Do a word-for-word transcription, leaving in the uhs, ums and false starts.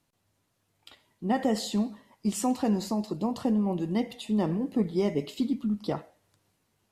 Natation, il s'entraîne au centre d'entraînement de Neptune à Montpellier avec Philippe Lucas.